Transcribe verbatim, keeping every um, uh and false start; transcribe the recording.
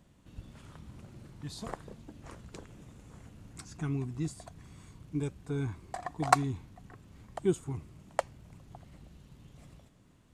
Yes, sir. It's coming with this that uh, could be useful.